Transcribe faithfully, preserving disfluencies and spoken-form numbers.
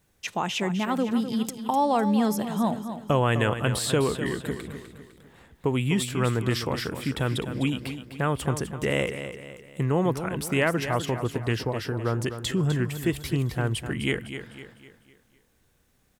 Dishwasher, now that we eat all our meals at home. Oh, I know. I'm so over your cooking. But we used to run the dishwasher a few times a week. Now it's once a day. In normal times, the average household with a dishwasher runs it two hundred fifteen times per year.